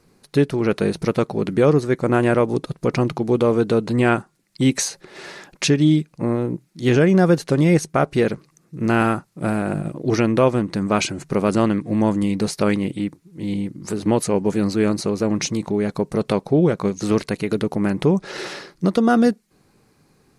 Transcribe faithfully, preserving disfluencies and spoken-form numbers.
tytuł, że to jest protokół odbioru z wykonania robót od początku budowy do dnia X, czyli jeżeli nawet to nie jest papier na e, urzędowym, tym waszym wprowadzonym umownie i dostojnie i, i z mocą obowiązującą załączniku jako protokół, jako wzór takiego dokumentu, no to mamy